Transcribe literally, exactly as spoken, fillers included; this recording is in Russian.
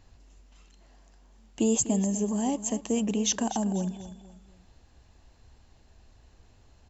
песня называется ты гришка огонь